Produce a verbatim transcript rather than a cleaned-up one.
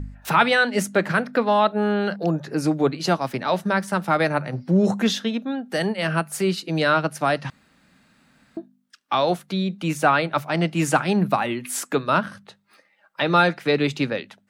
Fabian ist bekannt geworden und so wurde ich auch auf ihn aufmerksam. Fabian hat ein Buch geschrieben, denn er hat sich im Jahre zweitausend auf die Design, auf eine Designwalz gemacht. Einmal quer durch die Welt.